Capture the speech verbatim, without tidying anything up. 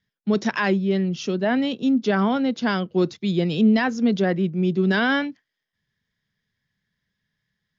متعین شدن این جهان چند قطبی، یعنی این نظم جدید میدونن،